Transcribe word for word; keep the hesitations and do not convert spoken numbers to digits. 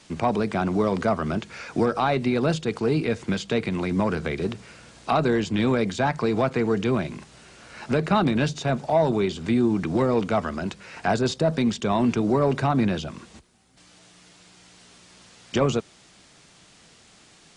public on world government were idealistically, if mistakenly motivated. Others knew exactly what they were doing. The communists have always viewed world government as a stepping stone to world communism. Joseph